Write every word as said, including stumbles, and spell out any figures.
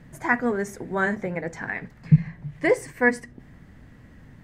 Let's tackle this one thing at a time. This first